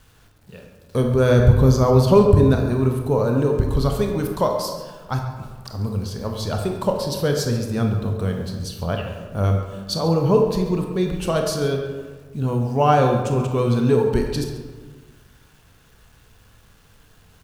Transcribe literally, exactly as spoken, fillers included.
Yeah. Uh, because I was hoping that they would have got a little bit, because I think with Cox, I, I'm not going to say, obviously, I think Cox is fair to say he's the underdog going into this fight. Yeah. Um, so I would have hoped he would have maybe tried to, you know, rile George Groves a little bit, just